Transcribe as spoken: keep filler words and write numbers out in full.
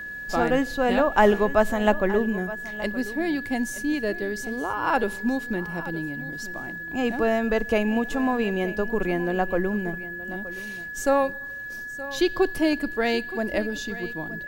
Sobre el suelo, yeah? algo pasa en la columna. And with her you can see that there is a lot of movement happening in her spine. Y ahí yeah? pueden ver que hay mucho movimiento ocurriendo en la columna. Yeah? So, she could take a break whenever she would want.